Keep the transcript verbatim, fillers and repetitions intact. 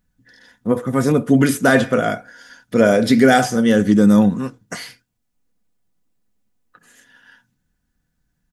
Não vou ficar fazendo publicidade para para de graça na minha vida, não.